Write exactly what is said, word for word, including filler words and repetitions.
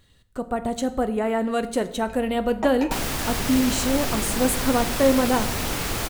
कपाटाच्या पर्यायांवर चर्चा करण्याबद्दल अतिशय अस्वस्थ वाटतंय मला.